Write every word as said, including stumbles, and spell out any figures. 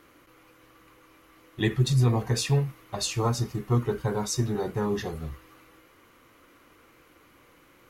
Les petites embarcations assurent à cette époque la traversée de la Daugava.